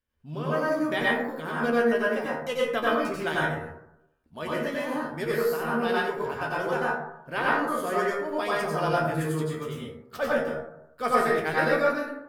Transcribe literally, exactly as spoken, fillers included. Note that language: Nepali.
मलाई यो ब्याङ्कको काम गर्ने तरिका एकदमै ठिक लागेन। मैले यहाँ मेरो सानो नानीको खाता खोल्दा राम्रो सहयोग पो पाइन्छ होला भन्ने सोचेको थिएँ। खै त कसैले ख्यालै गर्दैन।